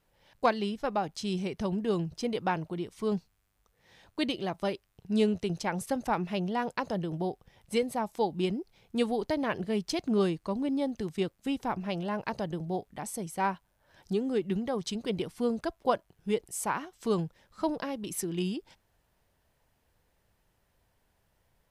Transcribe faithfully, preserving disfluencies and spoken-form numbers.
quản lý và bảo trì hệ thống đường trên địa bàn của địa phương. Quy định là vậy, nhưng tình trạng xâm phạm hành lang an toàn đường bộ diễn ra phổ biến, nhiều vụ tai nạn gây chết người có nguyên nhân từ việc vi phạm hành lang an toàn đường bộ đã xảy ra. Những người đứng đầu chính quyền địa phương cấp quận, huyện, xã, phường không ai bị xử lý